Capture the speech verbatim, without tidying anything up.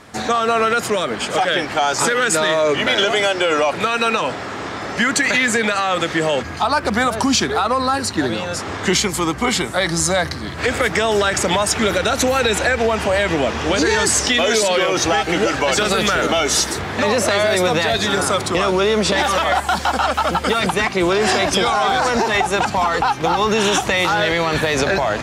No, no, no, that's rubbish. Okay. Seriously. No, you mean living under a rock? No, no, no. Beauty is in the eye of the beholder. I like a bit of cushion. I don't like skinny girls. Cushion for the pushing. Exactly. If a girl likes a muscular guy, that's why there's everyone for everyone. Whether yes. you're skinny Most or girls you're like a good body. It doesn't matter. Most. Can I just say something uh, with that? Judging yourself too you know, William Shakespeare. yeah, exactly. William Shakespeare. Everyone plays a part. The world is a stage, and everyone plays a part.